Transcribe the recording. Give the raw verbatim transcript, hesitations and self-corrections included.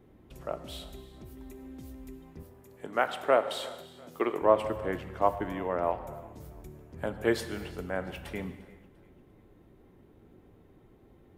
Preps. In Max Preps, go to the roster page and copy the U R L and paste it into the Manage Team